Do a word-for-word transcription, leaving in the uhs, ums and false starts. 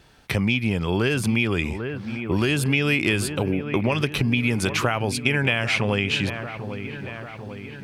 comedian Liz Miele. Liz Miele, Liz Miele is a, one of the comedians that travels internationally. She's